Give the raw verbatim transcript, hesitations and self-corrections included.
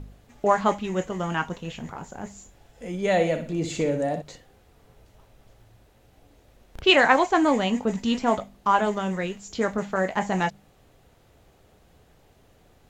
or help you with the loan application process. Yeah, yeah, please share that. Peter, I will send the link with detailed auto loan rates to your preferred S M S